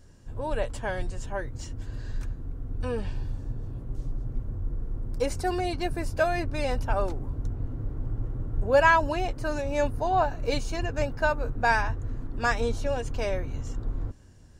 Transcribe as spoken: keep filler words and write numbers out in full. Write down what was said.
Ooh, that turn just hurts. Mm. It's too many different stories being told. When I went to the M four, it should have been covered by my insurance carriers.